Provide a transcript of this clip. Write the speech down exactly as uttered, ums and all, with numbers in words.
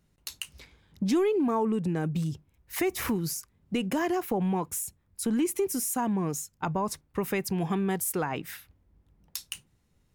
During Maulud Nabi, faithfuls they gather for mosques to listen to sermons about Prophet Muhammad's life.